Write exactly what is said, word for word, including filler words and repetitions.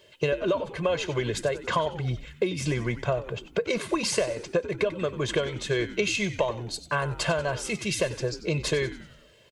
You know, a lot of commercial real estate can't be easily repurposed. But if we said that the government was going to issue bonds and turn our city centres into